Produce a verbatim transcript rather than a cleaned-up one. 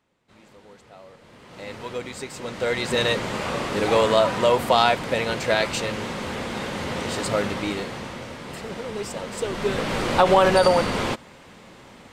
Use the horsepower. And we'll go do sixty-one thirties in it. It'll go low five depending on traction. It's just hard to beat it. They sound so good. I want another one.